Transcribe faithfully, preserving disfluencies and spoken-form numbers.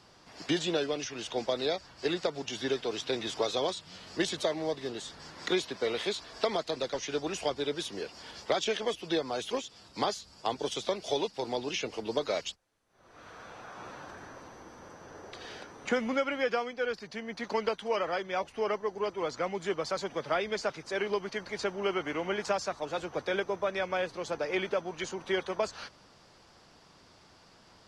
ბიძინა ივანიშვილის კომპანია ელიტა ბურჯის დირექტორის თენგიზ გვაზავას, მისი წარმომადგენლის კრისტი პელეხის და მათთან დაკავშირებული სხვა პირების მიერ. რაც შეეხება სტუდია მაესტროს, მას ამ პროცესთან მხოლოდ ფორმალური შემხებლობა გააჩნდა. ჩვენ ბუნებრივია დავინტერესდით იმით, იქონდა თუ არა რაიმე აქვს თუ არა პროკურატურას გამოძიებას, ასე ვთქვათ, რაიმე სახით წერილობითი მტკიცებულებები, რომელიც ასახავს, ასე ვთქვათ, ტელეკომპანია მაესტროსა და ელიტა ბურჯის ურთიერთობას.